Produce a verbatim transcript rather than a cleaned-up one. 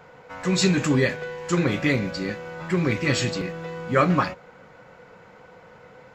衷心的祝愿中美电影节、中美电视节圆满